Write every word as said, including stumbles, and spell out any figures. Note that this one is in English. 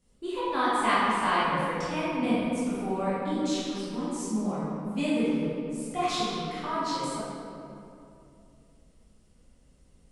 He had not sat beside her for ten minutes before each was once more vividly, specially conscious of